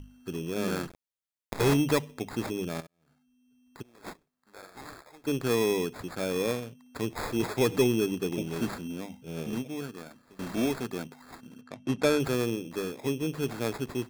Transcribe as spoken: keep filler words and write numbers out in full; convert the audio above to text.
그러면 개인적 복수심이나 홍준표 지사의 정치 원동력이 되고 있는 복수심이요? 예. 누구에 대한 무엇에 대한 복수입니까? 일단은 저는 이제 홍준표 지사 실질